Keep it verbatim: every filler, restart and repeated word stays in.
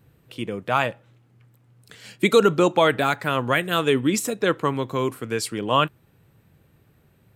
keto diet. If you go to built bar dot com right now, they reset their promo code for this relaunch.